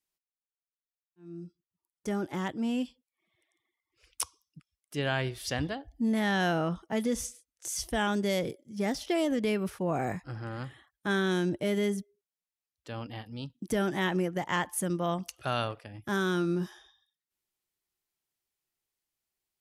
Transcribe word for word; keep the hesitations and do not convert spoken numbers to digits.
Um, don't at me. Did I send that? No, I just found it yesterday or the day before. Uh-huh. Um, it is. Don't at me. Don't at me. The at symbol. Oh, okay. Um.